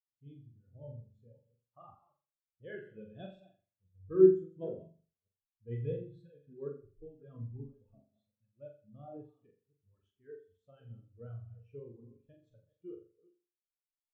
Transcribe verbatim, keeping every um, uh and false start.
came to their home and said, "Ha, there's the nest, and the birds are flown." They then set to work to pull down both the huts, and left not a stick, nor scarce a sign on the ground to show where the fence had stood.